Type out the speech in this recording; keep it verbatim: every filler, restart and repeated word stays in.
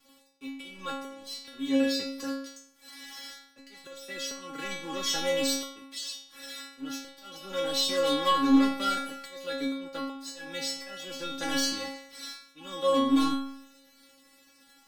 e mateix havia receptat. Aquests dos fets són rigorosament històrics. En hospitals d'una nació del nord d'Europa, que és la que compta potser amb més casos d'eutanasia, i no en donen nom,